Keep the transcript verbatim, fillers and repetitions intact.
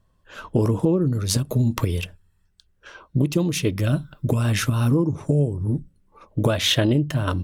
oruhu oru niruza kumpwera. Gutyo omushega gwajwara oruhu oru gwashishana entaama